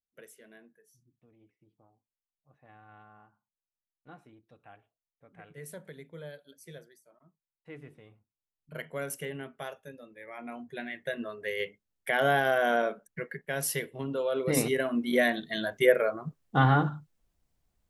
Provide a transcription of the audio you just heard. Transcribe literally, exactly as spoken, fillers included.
impresionantes. Durísimo. O sea, no, sí, total, De, de total. esa película, sí la has visto, ¿no? Sí, sí, sí. Recuerdas que hay una parte en donde van a un planeta en donde cada, creo que cada segundo o algo así Sí. era un día en, en la Tierra, ¿no? Ajá.